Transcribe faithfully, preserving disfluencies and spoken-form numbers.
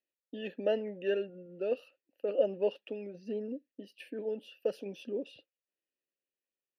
Ihr mangelnder Verantwortungssinn ist für uns fassungslos.